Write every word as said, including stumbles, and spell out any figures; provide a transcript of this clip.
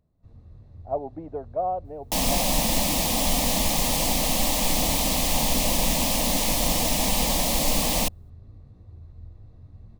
I will be their God, and they'll be mine.